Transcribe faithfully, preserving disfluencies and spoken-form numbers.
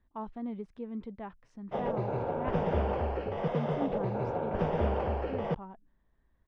Often it is given to ducks and fowl, and sometimes it is in a third pot.